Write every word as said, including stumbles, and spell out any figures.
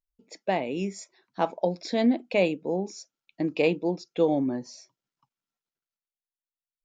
Both bays have alternate gables and gabled dormers.